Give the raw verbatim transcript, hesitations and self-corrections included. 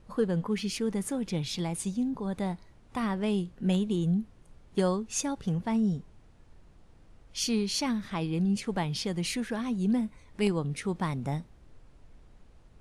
绘本故事书的作者是来自英国的大卫·梅林，由萧平翻译，是上海人民出版社的叔叔阿姨们为我们出版的。